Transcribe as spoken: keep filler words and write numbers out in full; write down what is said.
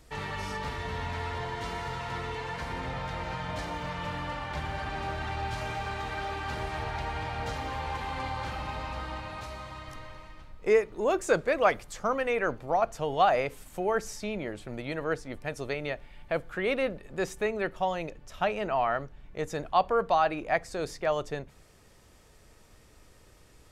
It looks a bit like Terminator brought to life. Four seniors from the University of Pennsylvania have created this thing they're calling Titan Arm. It's an upper body exoskeleton